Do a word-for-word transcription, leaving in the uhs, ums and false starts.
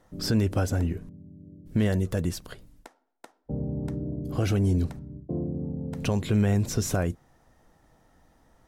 Ce n'est pas un lieu, mais un état d'esprit. Rejoignez-nous. Gentleman Society.